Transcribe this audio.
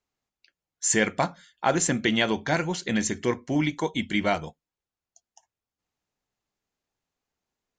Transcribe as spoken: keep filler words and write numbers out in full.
Zerpa ha desempeñado cargos en el sector público y privado.